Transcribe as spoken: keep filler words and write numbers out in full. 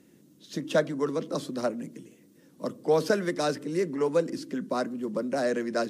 शिक्षा की गुणवत्ता सुधारने के लिए और कौशल विकास के लिए ग्लोबल स्किल पार्क जो बन रहा है रविदास